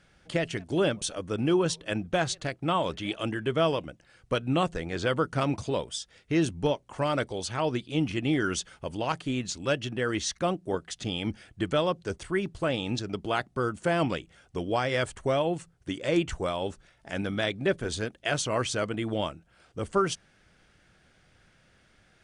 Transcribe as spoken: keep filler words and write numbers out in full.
catch a glimpse of the newest and best technology under development, but nothing has ever come close. His book chronicles how the engineers of Lockheed's legendary Skunk Works team developed the three planes in the Blackbird family, the Y F twelve, the A twelve, and the magnificent S R seventy-one. The first